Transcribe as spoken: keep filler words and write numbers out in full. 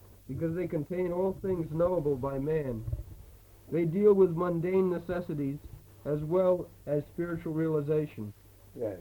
because they contain all things knowable by man. They deal with mundane necessities as well as spiritual realization. Yes.